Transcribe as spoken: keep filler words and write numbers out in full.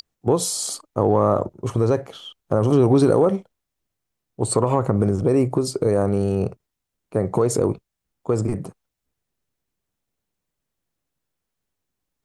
بص، هو مش متذكر، انا ما شفتش غير الجزء الاول. والصراحه كان بالنسبه لي جزء يعني كان كويس قوي، كويس جدا.